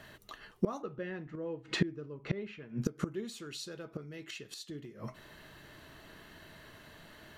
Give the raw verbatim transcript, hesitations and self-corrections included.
While the band drove to the location, the producers set up a makeshift studio.